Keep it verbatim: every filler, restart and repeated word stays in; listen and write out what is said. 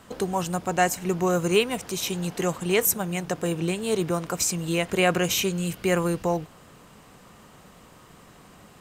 можно подать в любое время в течение трех лет с момента появления ребенка в семье. При обращении в первые полгода